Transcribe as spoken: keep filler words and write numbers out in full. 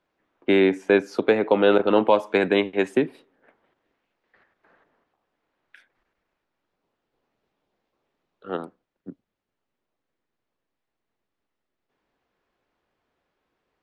que você super recomenda que eu não posso perder em Recife? Ah,